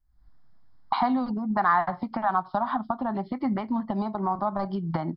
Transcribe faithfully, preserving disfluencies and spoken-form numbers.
حلو جدا على فكرة. أنا بصراحة الفترة اللي فاتت بقيت مهتمية بالموضوع ده جدا.